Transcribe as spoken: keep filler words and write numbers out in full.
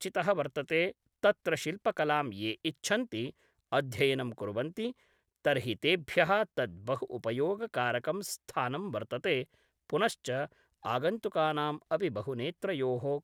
चितः वर्तते तत्र शिल्पकलां ये इच्छन्ति अध्ययनं कुर्वन्ति तर्हि तेभ्यः तत् बहु उपयोगकारकं स्थानं वर्तते पुनश्च आगन्तुकानाम् अपि बहु नेत्रयोः